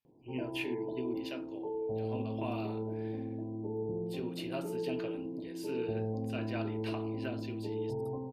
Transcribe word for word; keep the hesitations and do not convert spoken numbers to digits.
你要去遛一下狗，然后的话就其他时间可能也是在家里躺一下休息。